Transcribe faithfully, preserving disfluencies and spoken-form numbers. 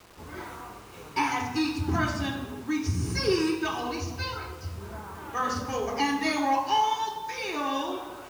as each person received the Holy Spirit. Verse four, and they were all filled